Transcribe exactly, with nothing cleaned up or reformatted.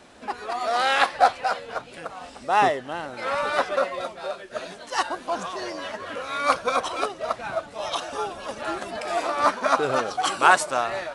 Bye, man. Ciao, Basta.